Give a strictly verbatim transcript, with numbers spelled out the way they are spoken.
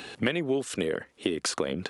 "Many Wulfnir," he exclaimed.